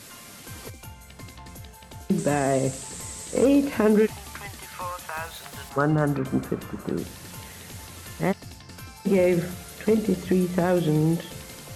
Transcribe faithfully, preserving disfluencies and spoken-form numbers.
by eight hundred twenty-four thousand one hundred fifty-two. That gave twenty-three thousand